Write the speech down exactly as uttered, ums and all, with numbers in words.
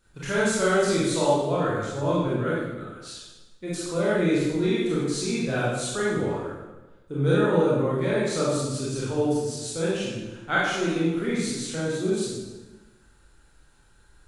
The transparency of salt water has long been recognized. Its clarity is believed to exceed that of spring water. The mineral and organic substances it holds in suspension actually increase its translucence.